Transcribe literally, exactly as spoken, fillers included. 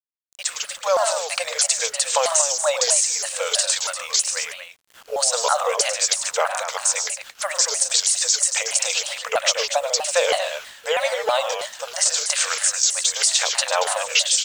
It would be well for beginners to look to find some way to see the first two levels, or some other attempts to run the classic, for instance, this painstaking reproduction of Planet Fair, bearing in mind the list of differences which this chapter now furnishes.